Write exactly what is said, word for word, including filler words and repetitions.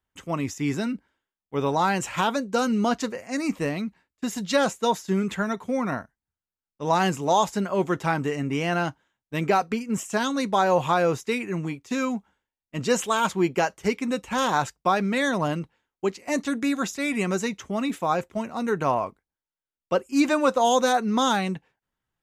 twenty season, where the Lions haven't done much of anything to suggest they'll soon turn a corner. The Lions lost in overtime to Indiana, then got beaten soundly by Ohio State in week two, and just last week got taken to task by Maryland, which entered Beaver Stadium as a twenty-five point underdog. But even with all that in mind,